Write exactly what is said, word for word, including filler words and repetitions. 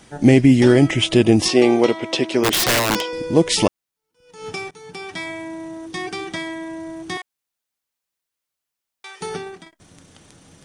Maybe you're interested in seeing what a particular sound looks like.